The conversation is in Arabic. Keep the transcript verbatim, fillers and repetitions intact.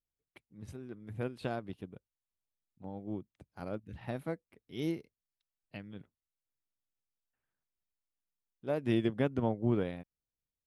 مثال مثال شعبي كده موجود على قد لحافك، ايه اعمله. لا دي دي بجد موجودة يعني.